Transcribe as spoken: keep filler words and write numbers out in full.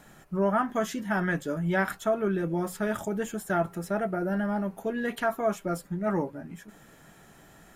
روغن پاشید همه جا، یخچال و لباسهای خودش و سرتاسر بدن من و کل کف آشپزخونه روغنی شد.